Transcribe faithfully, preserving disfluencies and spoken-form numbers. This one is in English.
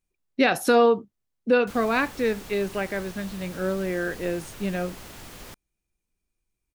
Yeah. So the proactive is, like I was mentioning earlier, is, you know,